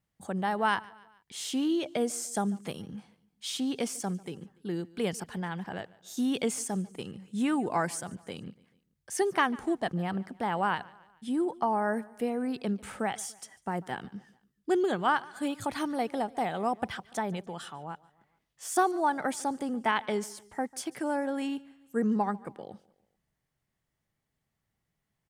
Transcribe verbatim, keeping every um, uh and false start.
คนได้ว่า she is something she is something หรือเปลี่ยนสรรพนามนะคะแบบ he is something you are something ซึ่งการพูดแบบนี้มันก็แปลว่า you are very impressed by them มันเหมือนว่าเฮ้ยเขาทำอะไรก็แล้วแต่แล้วเราประทับใจในตัวเขาอะ someone or something that is particularly remarkable